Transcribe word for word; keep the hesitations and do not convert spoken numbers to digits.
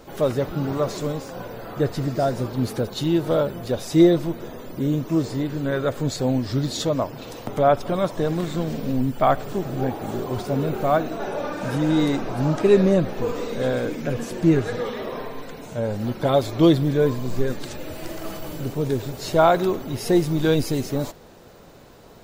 fazer acumulações de atividades administrativas, de acervo e inclusive, né, da função jurisdicional. Na prática nós temos um, um impacto, né, orçamentário de, de incremento é, da despesa. É, no caso, dois milhões e duzentos do Poder Judiciário e seis milhões e seiscentos